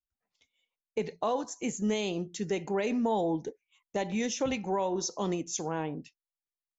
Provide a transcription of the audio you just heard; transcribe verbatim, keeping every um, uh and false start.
It owes its name to the grey mold that usually grows on its rind.